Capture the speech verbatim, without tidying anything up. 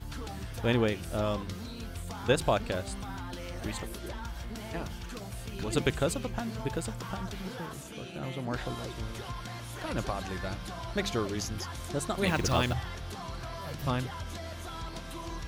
So anyway, um, this podcast restarted. Yeah. Was it because of the pan? Because of the pandemic? That was a martial law. Kind of oddly that. Mixture of reasons. That's not. We had time. Fine.